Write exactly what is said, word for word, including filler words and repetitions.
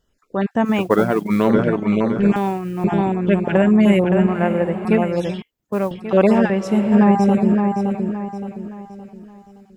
Cuéntame. ¿Recuerdas algún nombre? ¿Algún nombre? No, no, no, no recuérdame de uno, la verdad es que por autores a veces no, a veces no, a veces no.